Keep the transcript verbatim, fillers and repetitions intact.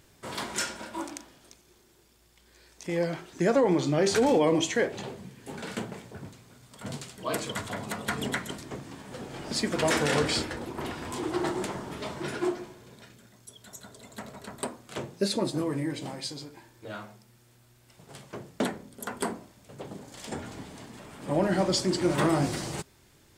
Yeah, the other one was nice. Oh, I almost tripped. Lights are falling out too. Let's see if the bumper works. This one's nowhere near as nice, is it? No. I wonder how this thing's going to run.